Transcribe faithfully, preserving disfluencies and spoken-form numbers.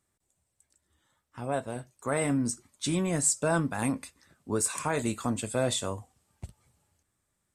However, Graham's "genius sperm bank" was highly controversial.